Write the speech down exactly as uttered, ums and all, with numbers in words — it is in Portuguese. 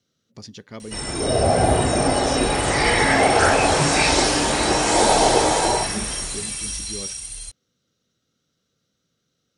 o paciente acaba em... antibiótico.